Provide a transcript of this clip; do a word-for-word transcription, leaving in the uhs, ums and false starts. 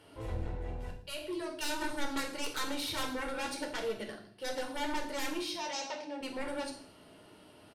ఏపీలో కేంద్ర హోంమంత్రి అమిత్ షా మూడు రోజుల పర్యటన. కేంద్ర హోంమంత్రి అమిత్ షా రేపటి నుండి మూడు రోజుల